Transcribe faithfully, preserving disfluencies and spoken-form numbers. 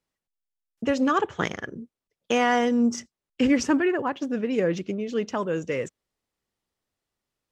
there's not a plan. And if you're somebody that watches the videos, you can usually tell those days.